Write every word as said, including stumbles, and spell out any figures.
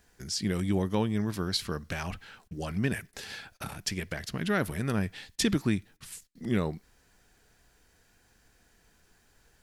You know, you are going in reverse for about one minute uh, to get back to my driveway. And then I typically, you know,